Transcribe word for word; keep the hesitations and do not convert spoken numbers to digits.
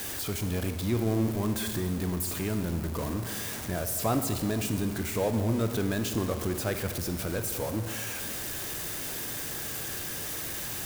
zwischen der Regierung und den Demonstrierenden begonnen. Mehr als zwanzig Menschen sind gestorben, hunderte Menschen und auch Polizeikräfte sind verletzt worden.